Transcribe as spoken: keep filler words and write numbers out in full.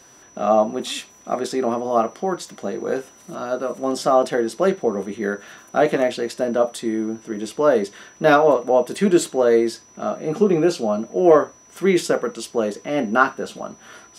um, which obviously you don't have a lot of ports to play with. Uh, the one solitary display port over here, I can actually extend up to three displays. Now, well, up to two displays, uh, including this one, or three separate displays and not this one.